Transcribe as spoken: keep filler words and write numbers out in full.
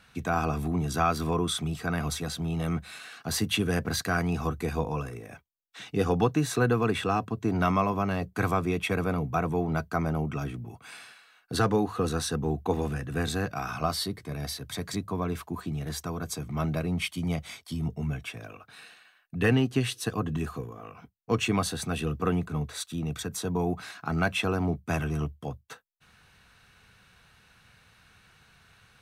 Vytáhla vůně zázvoru smíchaného s jasmínem a syčivé prskání horkého oleje. Jeho boty sledovaly šlápoty namalované krvavě červenou barvou na kamennou dlažbu. Zabouchl za sebou kovové dveře a hlasy, které se překřikovaly v kuchyni restaurace v mandarinštině, tím umlčel. Danny těžce oddychoval. Očima se snažil proniknout stíny před sebou a na čele mu perlil pot.